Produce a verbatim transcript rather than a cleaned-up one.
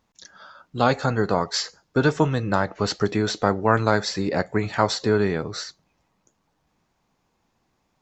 Like "Underdogs", "Beautiful Midnight" was produced by Warren Livesey at Greenhouse Studios.